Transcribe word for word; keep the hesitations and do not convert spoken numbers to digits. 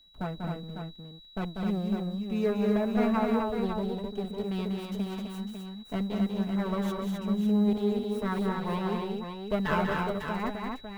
appointment. But do you, do you remember how you pleaded to give the man a chance? And in your hellish ingenuity saw your way? Then out of the fact